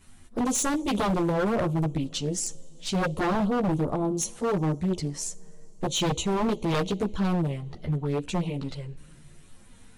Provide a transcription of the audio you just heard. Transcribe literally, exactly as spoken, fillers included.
When the sun began to lower over the beaches, she had gone home with her arms full of arbutus, but she had turned at the edge of the pine land and waved her hand at him.